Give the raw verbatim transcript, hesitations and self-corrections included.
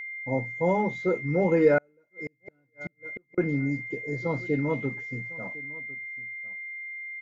En France, Montréal est un type toponymique essentiellement occitan.